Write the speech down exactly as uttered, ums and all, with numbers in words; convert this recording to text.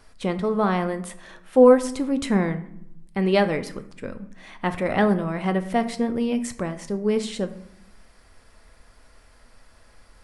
Gentle Violence forced to return, and the others withdrew, after Eleanor had affectionately expressed a wish of